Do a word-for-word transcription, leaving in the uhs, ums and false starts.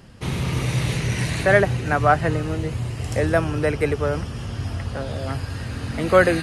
సరేలే, నా భాషలు ఏముంది, వెళ్దాం, ముందరికి వెళ్ళిపోదాం. ఇంకోటి